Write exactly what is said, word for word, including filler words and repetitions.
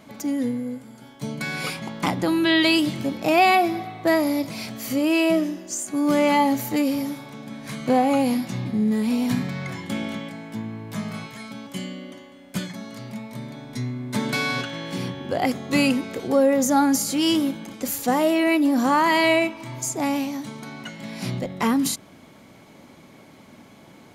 do. I don't believe in it, but feels the way I feel right now. Backbeat, the words on the street, the fire in your heart is out, but I'm